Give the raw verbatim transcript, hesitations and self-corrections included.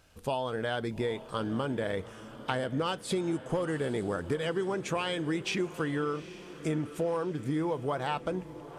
Fallen at Abbey Gate on Monday. I have not seen you quoted anywhere. Did everyone try and reach you for your informed view of what happened?